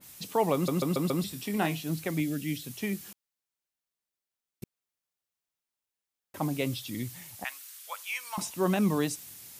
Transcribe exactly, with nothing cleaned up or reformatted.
These problems to two nations can be reduced to two come against you. And what you must remember is